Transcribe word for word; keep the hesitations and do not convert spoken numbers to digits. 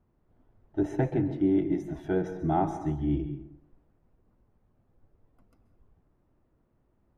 The second year is the first master year.